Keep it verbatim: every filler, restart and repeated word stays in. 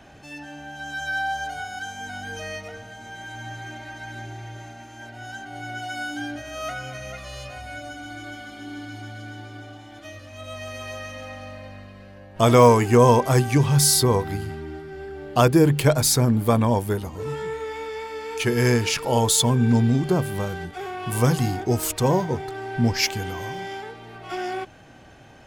الا یا ایها الساقی ادر کأسا و ناولها، که عشق آسان نمود اول ولی افتاد مشکلها.